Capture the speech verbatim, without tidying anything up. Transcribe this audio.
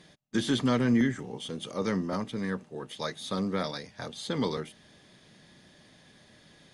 This is not unusual since other mountain airports like Sun Valley have similar